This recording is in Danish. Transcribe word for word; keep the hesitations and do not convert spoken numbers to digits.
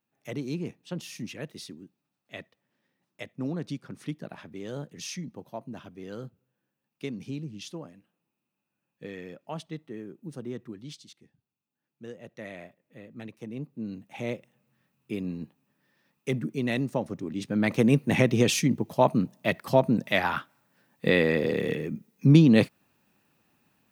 er det ikke, sådan synes jeg, det ser ud, at, at nogle af de konflikter, der har været, eller syn på kroppen, der har været gennem hele historien, øh, også lidt øh, ud fra det her dualistiske, med at der, øh, man kan enten have en, en, en anden form for dualisme, man kan enten have det her syn på kroppen, at kroppen er øh, mine